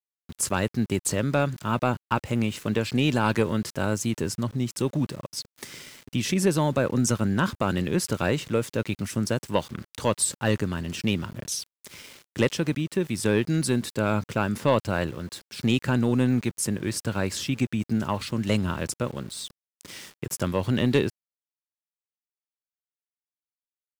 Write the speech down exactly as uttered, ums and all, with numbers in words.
zweiten Dezember, aber abhängig von der Schneelage und da sieht es noch nicht so gut aus. Die Skisaison bei unseren Nachbarn in Österreich läuft dagegen schon seit Wochen, trotz allgemeinen Schneemangels. Gletschergebiete wie Sölden sind da klar im Vorteil und Schneekanonen gibt es in Österreichs Skigebieten auch schon länger als bei uns. Jetzt am Wochenende ist